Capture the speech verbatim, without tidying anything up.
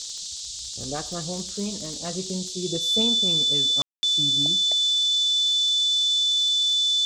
And that's my home screen. And as you can see, the same thing is on T V.